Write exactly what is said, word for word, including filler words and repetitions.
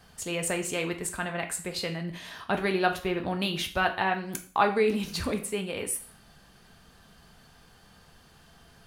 associate with this kind of an exhibition, and I'd really love to be a bit more niche, but um, I really enjoyed seeing it. It's